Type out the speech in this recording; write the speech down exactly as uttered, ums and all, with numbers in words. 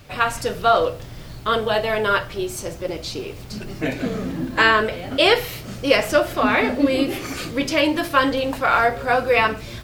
has to vote on whether or not peace has been achieved. Um, if, yeah, so far we've retained the funding for our program,